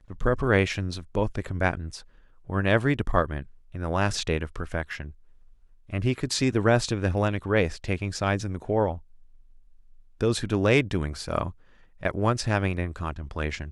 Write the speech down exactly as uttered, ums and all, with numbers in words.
The preparations of both the combatants were in every department in the last state of perfection, and he could see the rest of the Hellenic race taking sides in the quarrel, those who delayed doing so at once having it in contemplation,